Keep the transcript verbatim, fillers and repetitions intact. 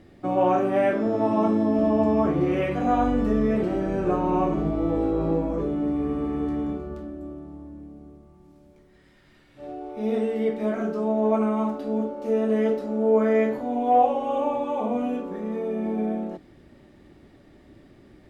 Egli perdona tutte le tue colpe.